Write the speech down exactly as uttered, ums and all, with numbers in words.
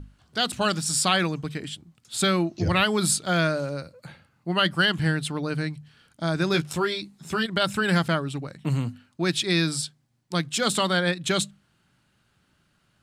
That's part of the societal implication. So yeah. when I was, uh, when my grandparents were living, uh, they lived three, three, about three and a half hours away, mm-hmm. which is like just on that, just